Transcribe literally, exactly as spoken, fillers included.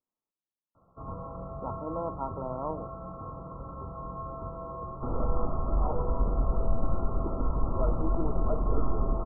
อยากให้แม่พักแล้วปล่อยที่กูไป